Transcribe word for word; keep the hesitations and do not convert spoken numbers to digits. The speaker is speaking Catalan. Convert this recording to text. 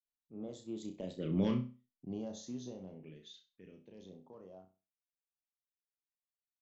més visitats del món, n'hi ha sis en anglès, però tres en coreà.